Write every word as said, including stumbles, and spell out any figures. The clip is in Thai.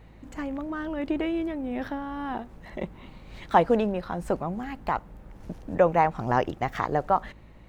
ใจมากๆเลยที่ได้ยินอย่างนี้ค่ะขอให้คุณอิงมีความสุขมากๆกับโรงแรมของเราอีกนะคะแล้วก็